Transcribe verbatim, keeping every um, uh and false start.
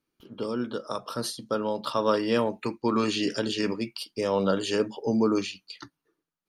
Dold a principalement travaillé en topologie algébrique et en algèbre homologique.